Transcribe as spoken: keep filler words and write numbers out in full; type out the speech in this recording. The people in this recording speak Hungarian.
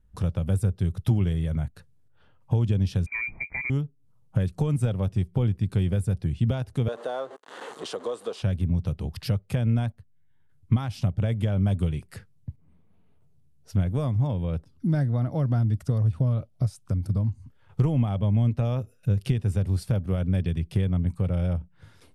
a vezetők túléljenek. Ha ugyanis ez ha egy konzervatív politikai vezető hibát követel, és a gazdasági mutatók csökkennek, másnap reggel megölik. Ez megvan? Hol volt? Megvan. Orbán Viktor, hogy hol, azt nem tudom. Rómában mondta kétezer-húsz február negyedikén, amikor a